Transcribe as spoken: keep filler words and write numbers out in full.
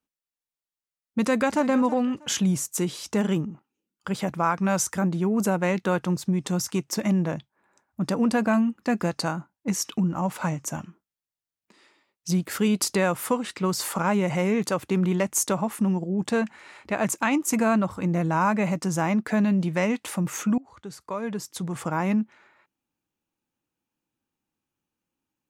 Mit der Götterdämmerung schließt sich der Ring. Richard Wagners grandioser Weltdeutungsmythos geht zu Ende und der Untergang der Götter ist unaufhaltsam. Siegfried, der furchtlos freie Held, auf dem die letzte Hoffnung ruhte, der als einziger noch in der Lage hätte sein können, die Welt vom Fluch des Goldes zu befreien,